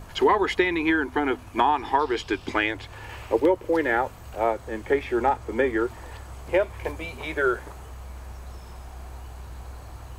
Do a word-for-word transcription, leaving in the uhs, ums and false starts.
So while we're standing here in front of non-harvested plants, I will point out, uh, in case you're not familiar, hemp can be either